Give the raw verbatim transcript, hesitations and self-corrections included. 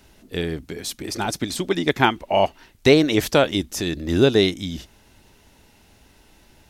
øh, snart spille Superliga-kamp, og dagen efter et øh, nederlag i